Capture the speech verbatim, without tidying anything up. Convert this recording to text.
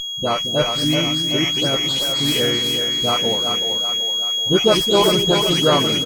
dot f c h f c a dot org. This episode of Intention Grounding